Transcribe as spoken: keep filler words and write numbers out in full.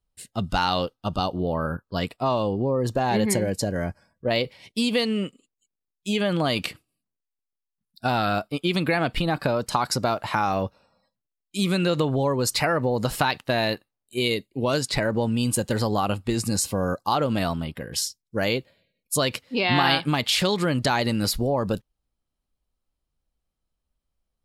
about about war, like, oh, war is bad, mm-hmm. et cetera, et cetera, right? Even even like uh even Grandma Pinako talks about how even though the war was terrible, the fact that it was terrible means that there's a lot of business for automail makers, right? It's like, yeah. my my children died in this war, but